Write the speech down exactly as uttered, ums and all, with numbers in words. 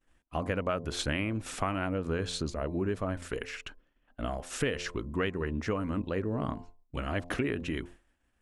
I'll get about the same fun out of this as I would if I fished, and I'll fish with greater enjoyment later on, when I've cleared you.